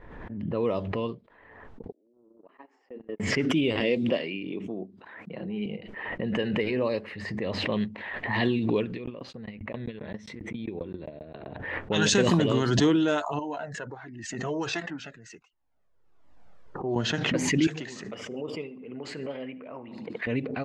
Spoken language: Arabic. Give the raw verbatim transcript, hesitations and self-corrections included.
دوري ابطال، وحاسس ان السيتي هيبدأ يفوق يعني. انت انت ايه رأيك في السيتي اصلا؟ هل جوارديولا اصلا هيكمل مع السيتي ولا انا ولا كده شايف ان خلاص؟ جوارديولا هو انسب واحد للسيتي، هو شكله شكل السيتي، هو بس شكله شكل ليه؟ السيتي. بس الموسم الموسم ده غريب قوي، غريب